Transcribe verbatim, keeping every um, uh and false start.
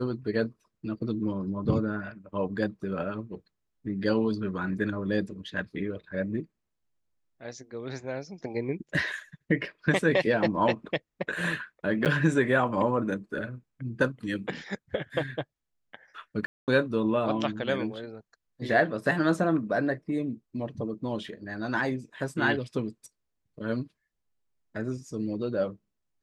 نرتبط بجد، ناخد المو- الموضوع ده اللي هو بجد بقى، نتجوز ويبقى عندنا أولاد ومش عارف إيه والحاجات دي. عايز تتجوزني؟ عايز انت اتجننت؟ أتجوزك إيه يا عم عمر؟ أتجوزك إيه يا عم عمر؟ ده أنت أنت ابني يا ابني. بجد والله يا وضح عمر يعني كلامك مش وعايزك. مش ايه؟ عارف، أصل إحنا مثلا بقالنا كتير ما ارتبطناش، يعني, يعني أنا عايز، حاسس إن أنا عايز امم أرتبط، فاهم؟ حاسس الموضوع ده أوي.